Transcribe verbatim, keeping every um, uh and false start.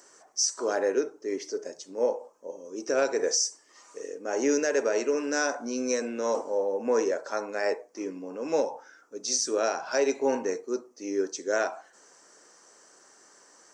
救われるという人たちもいたわけです。まあ言うなればいろんな人間の思いや考えっていうものも実は入り込んでいくっていう余地が